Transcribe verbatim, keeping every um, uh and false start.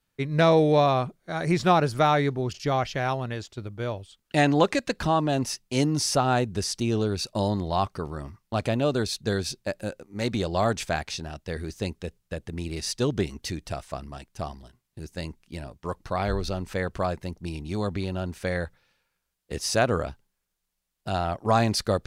No, uh, uh, he's not as valuable as Josh Allen is to the Bills. And look at the comments inside the Steelers' own locker room. Like, I know there's there's uh, maybe a large faction out there who think that, that the media is still being too tough on Mike Tomlin, who think, you know, Brooke Pryor was unfair, probably think me and you are being unfair, et cetera. Uh, Ryan Scarpino